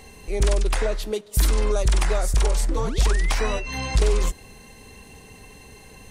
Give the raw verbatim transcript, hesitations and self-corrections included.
In on the clutch, make it seem like we got Scott Storch in the trunk. Days